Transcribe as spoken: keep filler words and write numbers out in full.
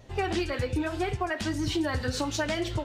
avril avec Muriel pour la pesée finale de son challenge pour